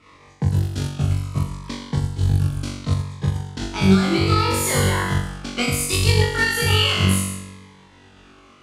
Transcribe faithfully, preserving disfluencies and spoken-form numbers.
And lemon lime soda. Then stick in the frozen hands.